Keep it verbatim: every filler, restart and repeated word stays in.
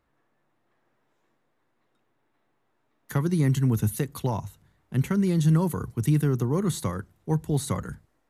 Cover the engine with a thick cloth and turn the engine over with either the rotostart or pull starter.